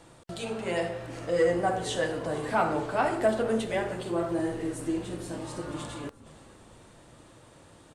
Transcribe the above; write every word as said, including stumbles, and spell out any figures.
W gimpie y, napiszę tutaj Hanuka i każda będzie miała takie ładne zdjęcie w sali czterdzieści jeden.